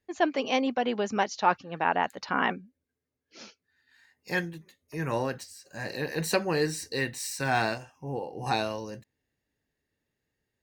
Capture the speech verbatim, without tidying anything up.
something anybody was much talking about at the time. And, you know, it's uh, in some ways, it's uh, while it